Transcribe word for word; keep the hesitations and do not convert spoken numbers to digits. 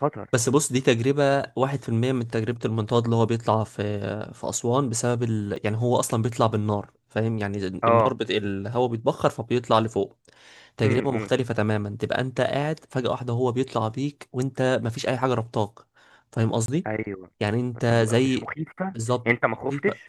خطر. بس بص، دي تجربة واحد في المية من تجربة المنطاد اللي هو بيطلع في في أسوان، بسبب ال... يعني هو أصلا بيطلع بالنار، فاهم؟ يعني النار اه. بت... الهواء بيتبخر فبيطلع لفوق. امم تجربة امم مختلفة تماما، تبقى أنت قاعد فجأة واحدة هو بيطلع بيك وأنت مفيش أي حاجة ربطاك. فاهم قصدي؟ ايوه. يعني أنت طب مش زي... مخيفه؟ بالظبط. انت ما مخيفة. خفتش؟